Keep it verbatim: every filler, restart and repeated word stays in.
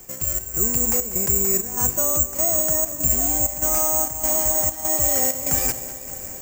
तू मेरी रातों के